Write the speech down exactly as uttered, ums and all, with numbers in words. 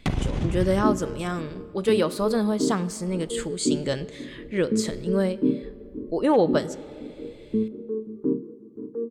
你觉得要怎么样？我觉得有时候真的会丧失那个初心跟热忱，因为我因为我本身。